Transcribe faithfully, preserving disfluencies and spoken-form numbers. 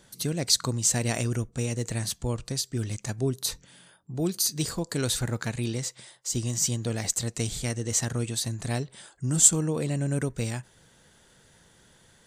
La excomisaria europea de transportes Violeta Bulc. Bulc dijo que los ferrocarriles siguen siendo la estrategia de desarrollo central no solo en la Unión Europea,